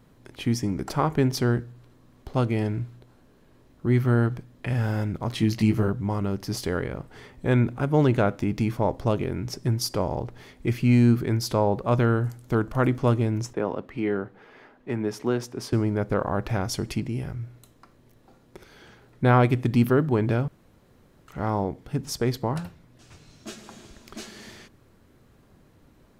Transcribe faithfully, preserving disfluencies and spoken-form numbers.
choosing the top insert, plugin, reverb, and I'll choose Deverb mono to stereo. And I've only got the default plugins installed. If you've installed other third-party plugins, they'll appear in this list, assuming that they're R T A S or T D M. Now I get the Deverb window. I'll hit the space bar.